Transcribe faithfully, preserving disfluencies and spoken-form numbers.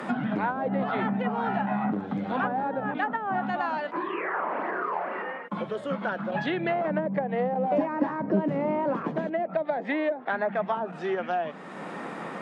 Ah, entendi. Ah, segunda. Mamaiada. Tá da hora, tá da hora. Eu tô surtado. Então. De meia na canela. Meia na canela. Caneca vazia. Caneca vazia, velho.